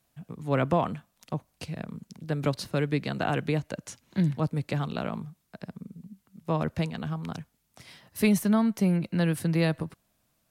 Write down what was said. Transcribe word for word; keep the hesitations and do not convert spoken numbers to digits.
våra barn och eh, den brottsförebyggande arbetet. Mm. Och att mycket handlar om eh, var pengarna hamnar. Finns det någonting när du funderar på